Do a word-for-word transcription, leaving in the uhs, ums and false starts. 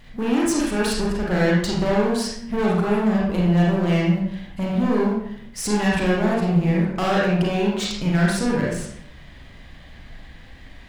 We answer first with regard to those who have grown up in another land and who, soon after arriving here, are engaged in our service.